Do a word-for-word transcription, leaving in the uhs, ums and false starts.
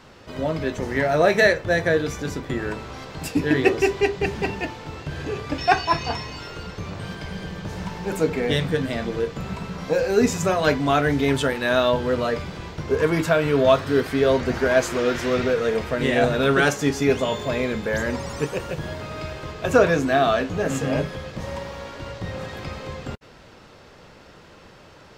One bitch over here. I like that that guy just disappeared. There he goes. It's okay. Game couldn't handle it. At least it's not like modern games right now where like every time you walk through a field the grass loads a little bit like in front of yeah. you and the rest you see it's all plain and barren. That's how it is now. Isn't that mm-hmm. sad?